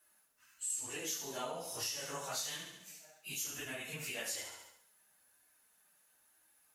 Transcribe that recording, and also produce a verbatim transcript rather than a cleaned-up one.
Zure esku dago Jose Rojasen itzulpenarekin fidatzea.